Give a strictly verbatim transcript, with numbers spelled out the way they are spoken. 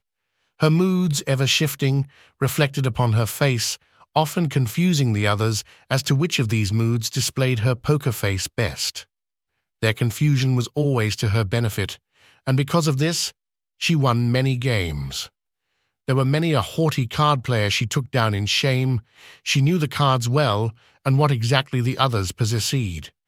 Her moods, ever shifting, reflected upon her face, often confusing the others as to which of these moods displayed her poker face best. Their confusion was always to her benefit, and because of this, she won many games. There were many a haughty card player she took down in shame. She knew the cards well and what exactly the others possessed.